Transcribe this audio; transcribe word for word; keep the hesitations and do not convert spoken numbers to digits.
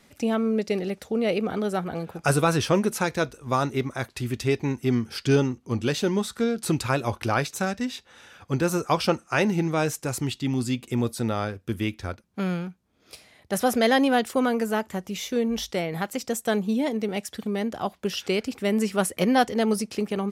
Die haben mit den Elektronen ja eben andere Sachen angeguckt. Also was sie schon gezeigt hat, waren eben Aktivitäten im Stirn- und Lächelmuskel, zum Teil auch gleichzeitig. Und das ist auch schon ein Hinweis, dass mich die Musik emotional bewegt hat. Mhm. Das, was Melanie Wald-Fuhrmann gesagt hat, die schönen Stellen, hat sich das dann hier in dem Experiment auch bestätigt, wenn sich was ändert in der Musik, klingt ja noch